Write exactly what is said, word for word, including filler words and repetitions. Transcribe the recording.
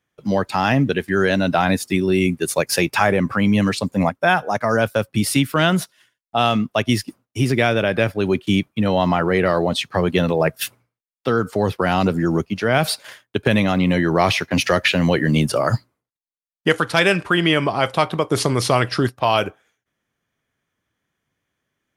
more time. But if you're in a dynasty league that's like, say, tight end premium or something like that, like our F F P C friends, um, like he's he's a guy that I definitely would keep, you know, on my radar once you probably get into like third, fourth round of your rookie drafts, depending on, you know, your roster construction and what your needs are. Yeah, for tight end premium, I've talked about this on the Sonic Truth Pod.